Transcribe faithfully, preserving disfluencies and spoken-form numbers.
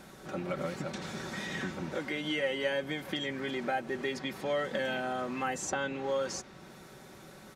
dando la cabeza. Okay, yeah, yeah, I've been feeling really bad the days before. Uh, my son was